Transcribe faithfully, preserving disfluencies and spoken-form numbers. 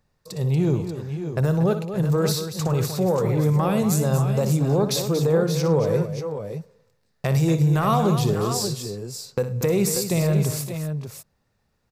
in you. And then look in verse twenty-four. He reminds them that he works for their joy, and he acknowledges that they stand